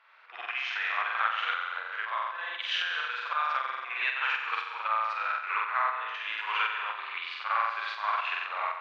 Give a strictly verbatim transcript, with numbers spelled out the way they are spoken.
publicznej, ale także prywatnej. I trzy, żeby sprawdzał umiejętność w gospodarce lokalnej, czyli tworzenie nowych miejsc pracy, wsparcie dla